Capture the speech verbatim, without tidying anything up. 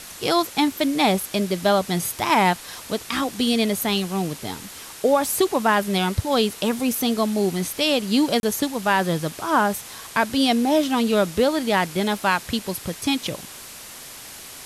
skills and finesse in developing staff without being in the same room with them or supervising their employees every single move. Instead, you as a supervisor, as a boss, are being measured on your ability to identify people's potential.